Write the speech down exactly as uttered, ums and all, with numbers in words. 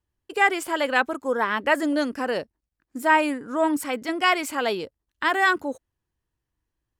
गारि सालायग्राफोरखौ रागा जोंनो ओंखारो, जाय रं साइडजों गारि सालायो आरो आंखौ